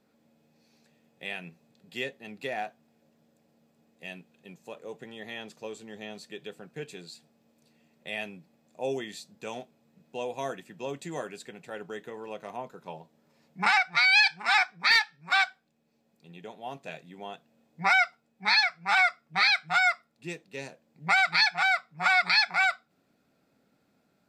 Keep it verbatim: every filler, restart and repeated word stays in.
And git and gat, and infl opening your hands, closing your hands to get different pitches. And always don't blow hard. If you blow too hard, it's going to try to break over like a honker call. And you don't want that. You want git, gat.